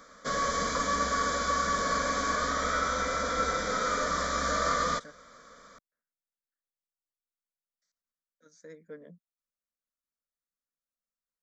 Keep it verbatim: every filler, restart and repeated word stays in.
No sé, coño.